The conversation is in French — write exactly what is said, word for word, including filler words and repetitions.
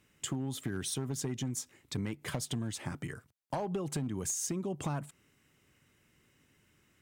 tools for your service agents to make customers happier. All built into a single platform.